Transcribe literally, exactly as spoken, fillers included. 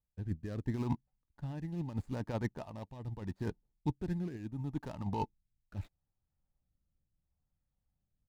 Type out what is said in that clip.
പല വിദ്യാർത്ഥികളും കാര്യങ്ങൾ മനസ്സിലാക്കാതെ കാണാപ്പാഠം പഠിച്ച് ഉത്തരങ്ങൾ എഴുതുന്നത് കാണുമ്പോൾ കഷ്ട